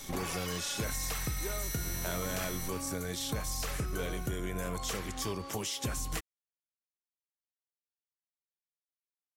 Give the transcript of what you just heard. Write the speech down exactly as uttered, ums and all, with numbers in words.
بزنش رس، همه حلوات زنش رس، ولی ببینم چاقی تو رو پشت است.